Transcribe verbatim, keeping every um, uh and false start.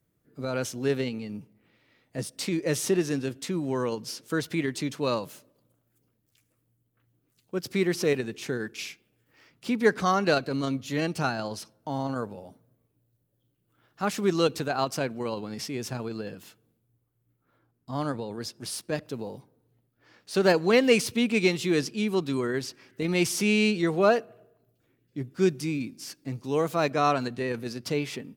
about us living in as two as citizens of two worlds. First Peter two twelve. What's Peter say to the church? Keep your conduct among Gentiles honorable. How should we look to the outside world when they see us how we live? Honorable, res- respectable. So that when they speak against you as evildoers, they may see your what? Your good deeds and glorify God on the day of visitation.